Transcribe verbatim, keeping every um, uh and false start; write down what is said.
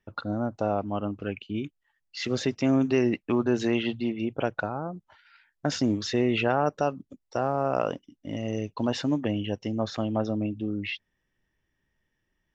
bacana tá morando por aqui. Se você tem o, de- o desejo de vir para cá, assim, você já tá, tá é, começando bem, já tem noção aí mais ou menos dos